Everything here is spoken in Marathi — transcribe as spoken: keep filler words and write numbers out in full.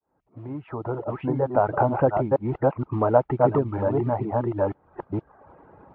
मी शोधत असलेल्या तारखांसाठी मला तिकीट मिळाली नाही.